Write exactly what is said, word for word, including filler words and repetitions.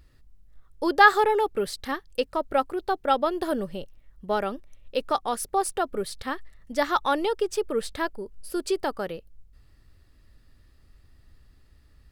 ଉଦାହରଣ ପୃଷ୍ଠା ଏକ ପ୍ରକୃତ ପ୍ରବନ୍ଧ ନୁହେଁ, ବରଂ ଏକ ଅସ୍ପଷ୍ଟ ପୃଷ୍ଠା ଯାହା ଅନ୍ୟ କିଛି ପୃଷ୍ଠାକୁ ସୂଚିତ କରେ ।